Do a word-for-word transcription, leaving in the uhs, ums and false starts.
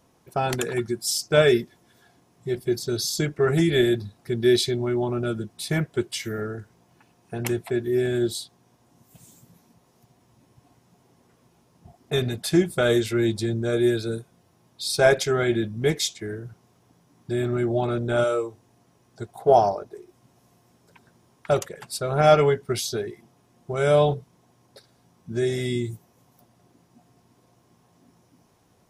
find the exit state. If it's a superheated condition, we want to know the temperature, and if it is in the two-phase region, that is a saturated mixture, then we want to know the quality. Okay, so how do we proceed? Well, the